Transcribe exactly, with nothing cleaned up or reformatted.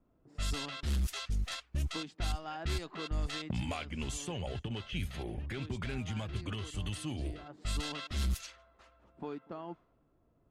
Magno Som Automotivo, Campo Grande, Mato Grosso do Sul. Foi tão